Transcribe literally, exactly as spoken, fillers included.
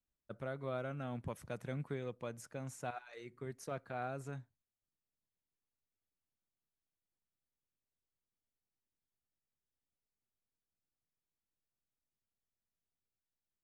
É pra agora não, pode ficar tranquilo, pode descansar aí, curte sua casa.